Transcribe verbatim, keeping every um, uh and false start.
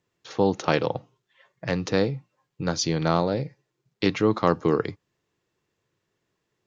Full title: Ente Nazionale Idrocarburi.